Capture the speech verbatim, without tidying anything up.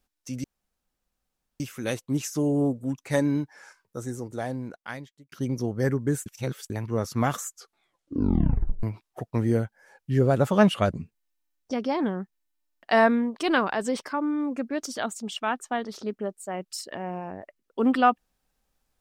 die, die dich vielleicht nicht so gut kennen, dass sie so einen kleinen Einstieg kriegen, so wer du bist, wie lange du das machst. Gucken wir, wie wir weiter voranschreiten. Ja, gerne. Ähm, genau, also ich komme gebürtig aus dem Schwarzwald. Ich lebe jetzt seit äh, unglaublich